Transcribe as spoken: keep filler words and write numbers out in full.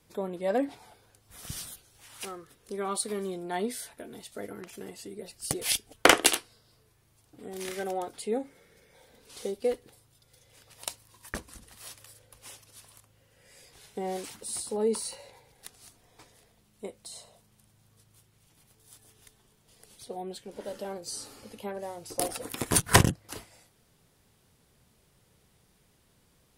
going together. Um, you're also going to need a knife. I got a nice bright orange knife so you guys can see it. And you're going to want to take it and slice it. So I'm just going to put that down and put the camera down and slice it.